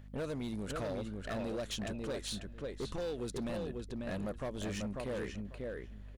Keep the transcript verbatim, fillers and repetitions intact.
Another meeting was called, and the election took place. A poll was demanded, and my proposition carried.